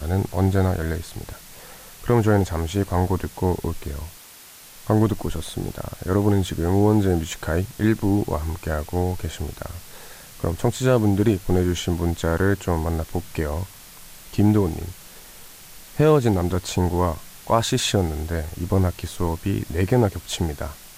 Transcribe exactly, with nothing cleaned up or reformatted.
는 언제나 열려 있습니다. 그럼 저희는 잠시 광고 듣고 올게요. 광고 듣고 오셨습니다. 여러분은 지금 우원재 뮤지카이 일부와 함께하고 계십니다. 그럼 청취자분들이 보내주신 문자를 좀 만나볼게요. 김도훈님, 헤어진 남자친구와 과 씨씨였는데 이번 학기 수업이 네 개나 겹칩니다.